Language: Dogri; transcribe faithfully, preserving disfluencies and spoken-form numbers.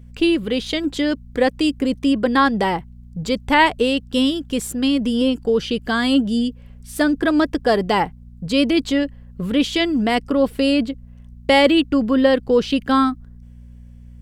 मनुक्खी वृशण च प्रतिकृति बनांदा ऐ, जित्थै एह् केईं किस्में दियें कोशिकाएं गी संक्रमत करदा ऐ, जेह्दे च वृशण मैक्रोफेज, पेरिटुबुलर कोशिकां